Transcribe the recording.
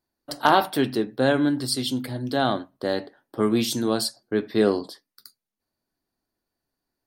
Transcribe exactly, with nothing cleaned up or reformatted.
But after the Berman decision came down, that provision was repealed.